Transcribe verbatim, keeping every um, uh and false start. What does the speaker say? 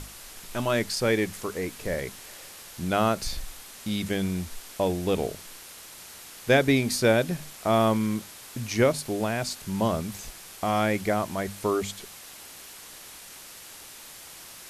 Am I excited for eight K? Not even a little. That being said, um, just last month, I got my first